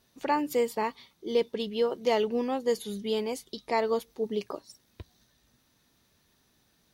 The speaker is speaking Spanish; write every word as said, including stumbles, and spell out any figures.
francesa le privió de algunos de sus bienes y cargos públicos.